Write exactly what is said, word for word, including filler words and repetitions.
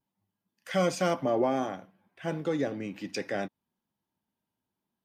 ข้าทราบมาว่าท่านก็ยังมีกิจการ